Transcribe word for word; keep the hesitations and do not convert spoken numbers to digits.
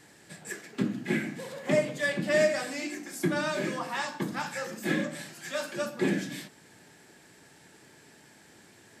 Hey, J K, I need to smell your hat. Hat doesn't do it. It's just us.